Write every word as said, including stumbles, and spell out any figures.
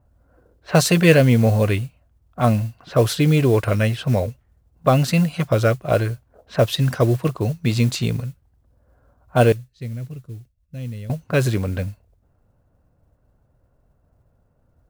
सासे बेरामि महरै, आं सावस्रि मिरुआव थानाय समाव बांसिन हेफाजाब आरो साबसिन खाबुफोरखौ मिजिंथियोमोन, आरो जेंनाफोरखौ नायनायाव गाज्रि मोनदों।